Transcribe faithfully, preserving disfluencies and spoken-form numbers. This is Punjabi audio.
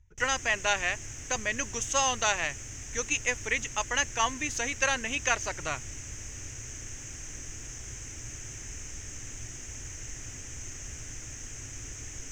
ਸੁੱਟਣਾ ਪੈਂਦਾ ਹੈ ਤਾਂ ਮੈਨੂੰ ਗੁੱਸਾ ਆਉਂਦਾ ਹੈ ਕਿਉਂਕਿ ਇਹ ਫਰਿੱਜ ਆਪਣਾ ਕੰਮ ਵੀ ਸਹੀ ਤਰ੍ਹਾਂ ਨਹੀਂ ਕਰ ਸਕਦਾ।